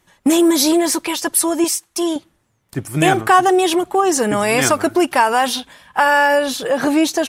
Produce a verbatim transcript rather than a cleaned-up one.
nem imaginas o que esta pessoa disse de ti. Tipo veneno. É um bocado a mesma coisa, não tipo é? Veneno. Só que aplicada às, às revistas